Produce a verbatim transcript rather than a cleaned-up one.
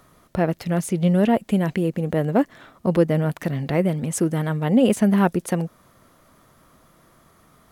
පැවැත්වෙනවා සිරිනුවර. ඉතින් අපි ඒ පිළිබඳව ඔබ දැනුවත් කරන්නයි දැන් මේ සූදානම් වන්නේ. ඒ සඳහා අපිත් සමග